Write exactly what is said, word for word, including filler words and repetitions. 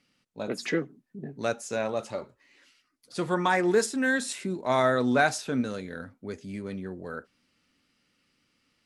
Let's, That's true. Yeah. Let's uh, let's hope. So for my listeners who are less familiar with you and your work,